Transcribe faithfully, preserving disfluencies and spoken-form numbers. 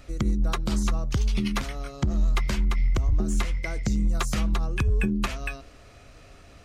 Querida nessa bunda, dá uma sentadinha só maluca.